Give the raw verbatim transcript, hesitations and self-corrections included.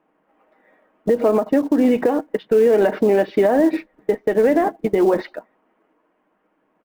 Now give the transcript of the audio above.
De formación jurídica, estudió en las universidades de Cervera y de Huesca.